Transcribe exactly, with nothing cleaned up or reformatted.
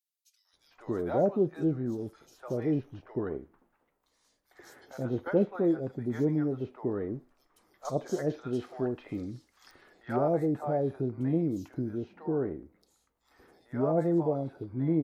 story. That was Israel's salvation story. And especially at the beginning of the story, up to Exodus fourteen, Yahweh ties his name to this story. Yahweh wants his name